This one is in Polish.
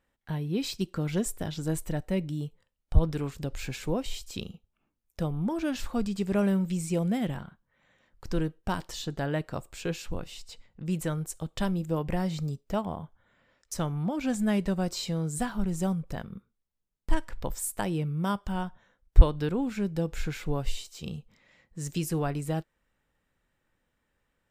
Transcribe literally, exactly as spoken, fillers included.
A jeśli korzystasz ze strategii podróż do przyszłości, to możesz wchodzić w rolę wizjonera, który patrzy daleko w przyszłość, widząc oczami wyobraźni to, co może znajdować się za horyzontem. Tak powstaje mapa podróży do przyszłości z wizualizacją